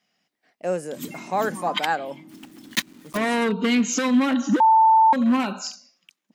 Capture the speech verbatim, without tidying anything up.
It was a hard fought battle. Oh, thanks so much. So much.